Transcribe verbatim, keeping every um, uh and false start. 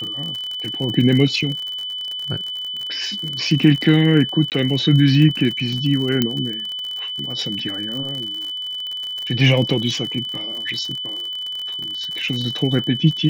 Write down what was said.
ça provoque une émotion. Ouais. Si quelqu'un écoute un morceau de musique et puis se dit ouais non mais moi ça me dit rien, ou j'ai déjà entendu ça quelque part, je sais pas, c'est quelque chose de trop répétitif.